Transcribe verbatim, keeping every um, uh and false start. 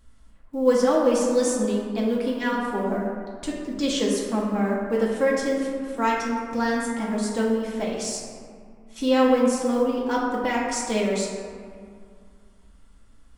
who was always listening and looking out for her, took the dishes from her with a furtive, frightened glance at her stony face. Thea went slowly up the back stairs.